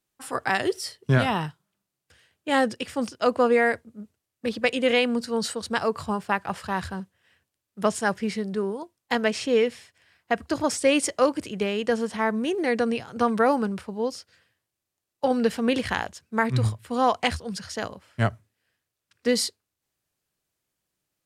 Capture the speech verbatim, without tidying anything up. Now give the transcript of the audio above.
vooruit. Ja. ja. Ja, ik vond het ook wel weer... Weet je, bij iedereen moeten we ons volgens mij ook gewoon vaak afvragen... wat is nou precies hun doel? En bij Shiv heb ik toch wel steeds ook het idee... dat het haar minder dan, die, dan Roman bijvoorbeeld... om de familie gaat. Maar mm. toch vooral echt om zichzelf. Ja. Dus